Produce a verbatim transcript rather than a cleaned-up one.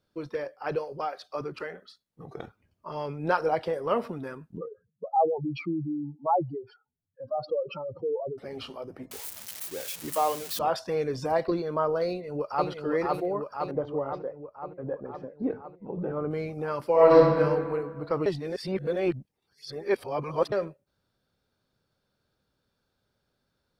was that I don't watch other trainers. Okay. Um, not that I can't learn from them, right. but I won't be true to my gift if I start trying to pull other things from other people. Yes. You follow me? So I stand exactly in my lane and what I was created for, and that's where I stand. If that makes sense. Yeah. You know what I mean? Now, as far as, you know, when, because we didn't see been able to see it for him.